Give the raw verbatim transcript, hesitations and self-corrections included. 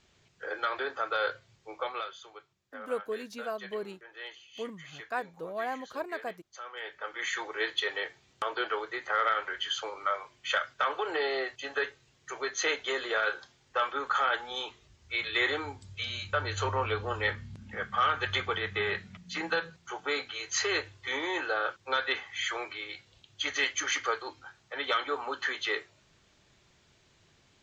Broccoli जिवाक बरी पूण म्हाका दोळ्या मुखार नाका ती.